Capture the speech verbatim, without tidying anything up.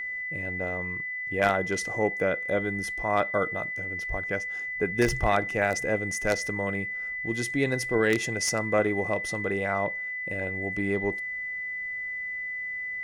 And um, yeah, I just hope that Evan's pod, or not Evan's podcast, that this podcast, Evan's testimony, will just be an inspiration to somebody, will help somebody out, and we'll be able to